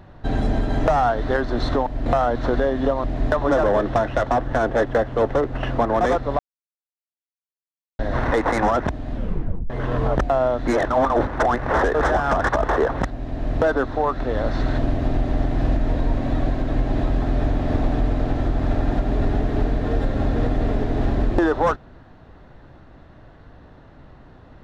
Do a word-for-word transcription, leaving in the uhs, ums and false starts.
Alright, there's a storm. Alright, so there you don't want to... Number one, five star Pop, contact Jacksonville approach, one one eight. eighteen what? Uh, yeah, no one point six, one five five, yeah. Weather forecast. See the forecast.